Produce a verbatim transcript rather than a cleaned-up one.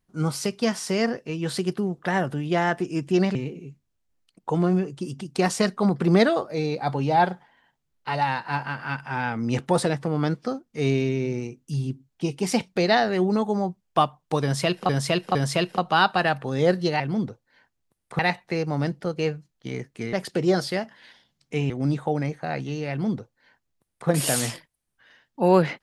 no sé qué hacer. eh, yo sé que tú, claro, tú ya ti- eh, tienes eh, cómo, em- qué, qué- qué hacer como primero eh, apoyar a, la, a, a- a- a mi esposa en este momento eh, y qué, qué se espera de uno como pa- potencial, potencial, potencial papá para poder llegar al mundo. Para este momento que, que, que la experiencia, eh, un hijo o una hija llegue al mundo. Cuéntame. Uy.